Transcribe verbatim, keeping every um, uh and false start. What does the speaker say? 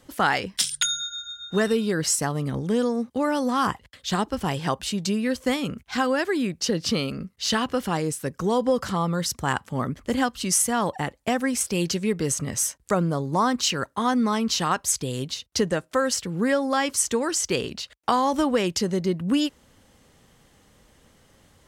Whether you're selling a little or a lot, Shopify helps you do your thing, however you cha-ching. Shopify is the global commerce platform that helps you sell at every stage of your business. From the launch your online shop stage to the first real-life store stage, all the way to the did we